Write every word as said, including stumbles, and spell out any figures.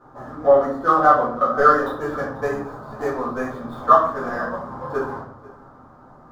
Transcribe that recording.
while we still have a, a very efficient state stabilization structure there, to